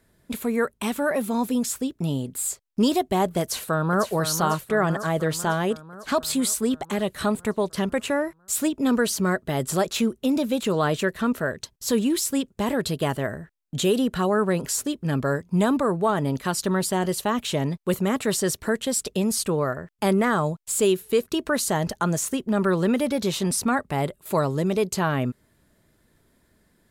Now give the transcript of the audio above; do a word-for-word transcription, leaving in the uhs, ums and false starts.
For your ever-evolving sleep needs. Need a bed that's firmer it's or firmer, softer firmer, on either firmer, side? Firmer, Helps firmer, you sleep firmer, at a comfortable temperature? Sleep Number Smart Beds let you individualize your comfort, so you sleep better together. J D Power ranks Sleep Number number one in customer satisfaction with mattresses purchased in-store. And now, save fifty percent on the Sleep Number Limited Edition Smart Bed for a limited time.